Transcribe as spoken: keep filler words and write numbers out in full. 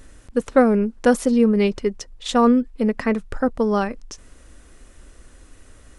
The throne, thus illuminated, shone in a kind of purple light.